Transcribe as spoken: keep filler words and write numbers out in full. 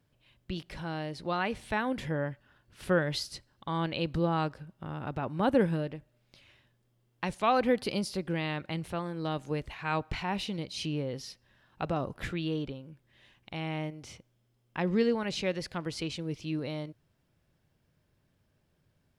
because, well, I found her first on a blog uh, about motherhood. I followed her to Instagram and fell in love with how passionate she is about creating. And I really want to share this conversation with you. And